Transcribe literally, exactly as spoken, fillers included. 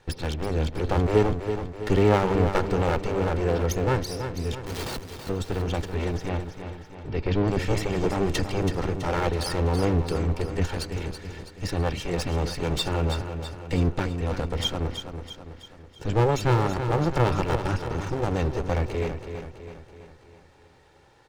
nuestras vidas, pero también crea un impacto negativo en la vida de los demás. Y después todos tenemos la experiencia de que es muy difícil y dura mucho tiempo reparar ese momento en que dejas que esa energía, esa emoción salga e impacte a otra persona. Entonces vamos a, vamos a trabajar la paz profundamente para que